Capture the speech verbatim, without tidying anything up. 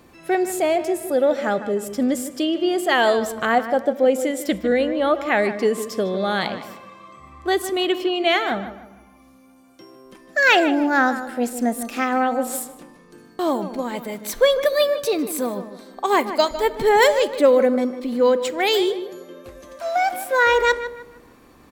From Santa's little helpers to mischievous elves, I've got the voices to bring your characters to life. Let's meet a few now. I love Christmas carols. Oh, by the twinkling tinsel, I've got the perfect ornament for your tree. Let's light up